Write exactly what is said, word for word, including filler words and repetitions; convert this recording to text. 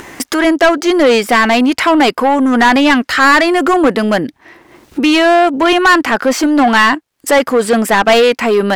रेस्टुरेन्टआव दिनै जानायनि थावनायखौ नुनानै आं थारैनो गोमोदोंमोन। बेयो बै मानथाखोसिम नङा जायखौ जों जाबाय थायोमोन।